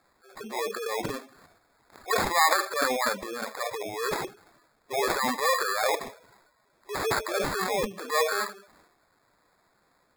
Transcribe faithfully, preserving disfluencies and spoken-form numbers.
could be a good agent. What's Robert going to want to do in a couple of years? Be his own broker, right? Is this good for me, the broker?